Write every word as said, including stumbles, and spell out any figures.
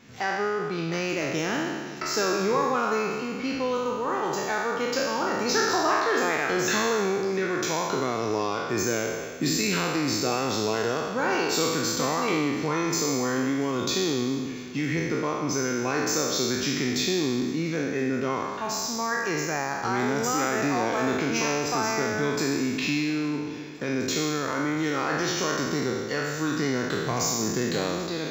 ever be made again. So you're one of the few people in the world to ever get to own it. These are collector's items. And probably what we never talk about a lot is that you see how these dials light up? Right. So if it's dark and you're playing somewhere and you want to tune, you hit the buttons and it lights up so that you can tune even in the dark. How smart is that? I mean, I that's the idea. And the controls, the built-in E Q and the tuner. I mean, you know, I just tried to think of everything I could possibly think of.